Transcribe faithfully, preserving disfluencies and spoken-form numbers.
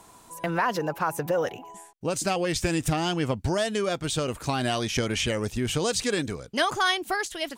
Imagine the possibilities. Let's not waste any time. We have a brand new episode of Klein Alley Show to share with you, so let's get into it. No, Klein, first we have to